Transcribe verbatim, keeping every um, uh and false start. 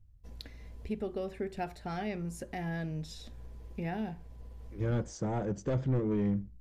people go through tough times, and yeah. Yeah, it's sad. It's definitely